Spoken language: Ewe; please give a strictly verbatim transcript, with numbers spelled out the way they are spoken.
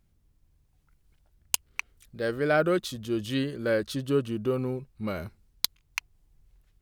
Ɖevi la ɖo tsi dzodzoe le tsidzodzui ɖonu me.